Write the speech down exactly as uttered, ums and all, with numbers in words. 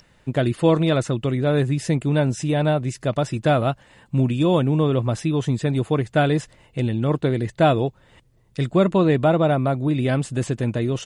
En California, las autoridades dicen que una anciana discapacitada murió en uno de los masivos incendios forestales en el norte del estado. El cuerpo de Barbara McWilliams, de setenta y dos